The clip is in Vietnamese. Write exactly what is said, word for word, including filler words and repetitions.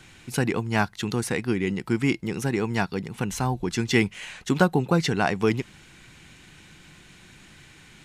Giai điệu âm nhạc chúng tôi sẽ gửi đến những quý vị những giai điệu âm nhạc ở những phần sau của chương trình. Chúng ta cùng quay trở lại với những